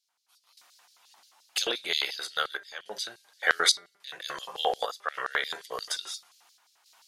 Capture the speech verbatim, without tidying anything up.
Kelly Gay has noted Hamilton, Harrison, and Emma Bull as primary influences.